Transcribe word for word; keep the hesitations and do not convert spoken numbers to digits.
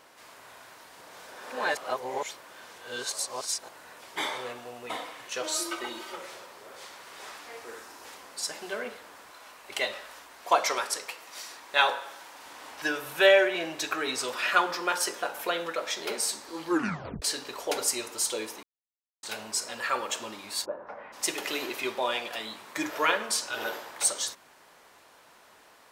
Quite a lot is us, and then when we adjust the secondary, again, quite dramatic. Now, the varying degrees of how dramatic that flame reduction is to the quality of the stove that you use and, and how much money you spend. Typically, if you're buying a good brand, uh, such as